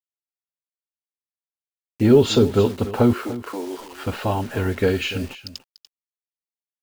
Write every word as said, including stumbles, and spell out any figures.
He also built the Pofu Pool for farm irrigation.